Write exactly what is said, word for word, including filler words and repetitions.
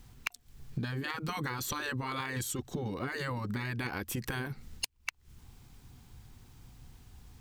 Ɖevia do gasɔ yibɔ la yi suku eye wòda ɖe ati te.